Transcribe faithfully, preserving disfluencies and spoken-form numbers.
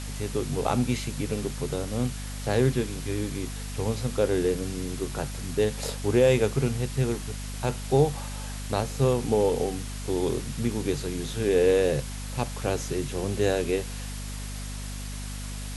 제도 뭐 암기식 이런 것보다는 자율적인 교육이 좋은 성과를 내는 것 같은데, 우리 아이가 그런 혜택을 받고 나서 뭐 그 미국에서 유수의 탑 클래스의 좋은 대학에